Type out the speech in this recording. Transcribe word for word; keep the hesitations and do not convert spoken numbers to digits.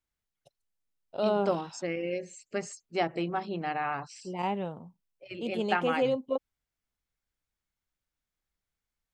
Ah, Entonces, pues ya te imaginarás claro. el, Y el tiene que ser tamaño. un poco